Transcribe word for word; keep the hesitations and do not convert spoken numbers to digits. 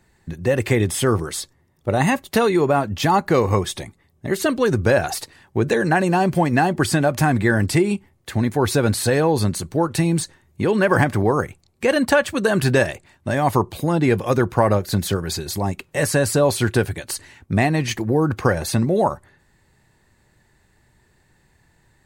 dedicated servers. But I have to tell you about Jocko Hosting. They're simply the best. With their ninety-nine point nine percent uptime guarantee, twenty-four seven sales and support teams, you'll never have to worry. Get in touch with them today. They offer plenty of other products and services like S S L certificates, managed WordPress, and more.